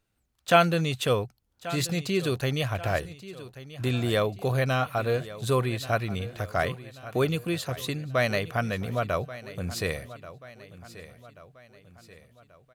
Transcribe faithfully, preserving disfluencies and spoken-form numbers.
चांदनी चौक, जिस्निथि जौथाइनि हाथाइ, दिल्लीयाव गहेना आरो जरी साड़िनि थाखाय बयनिख्रुइ साबसिन बायनाय-फाननायनि मादाव मोनसे।